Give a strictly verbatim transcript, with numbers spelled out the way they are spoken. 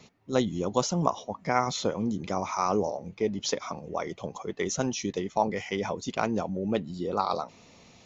例如有個生物學家想研究下狼嘅獵食行為同佢哋身處地方嘅氣候之間有冇乜嘢啦能